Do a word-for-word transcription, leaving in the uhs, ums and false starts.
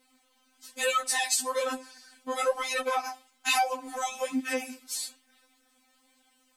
In our text, we're gonna we're gonna read about how a growing maze.